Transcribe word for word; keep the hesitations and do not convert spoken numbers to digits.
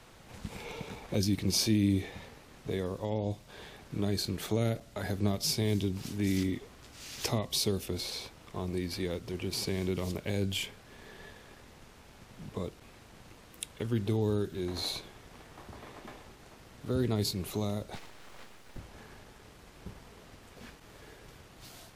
As you can see, they are all nice and flat. I have not sanded the top surface on these yet. They're just sanded on the edge. But every door is very nice and flat.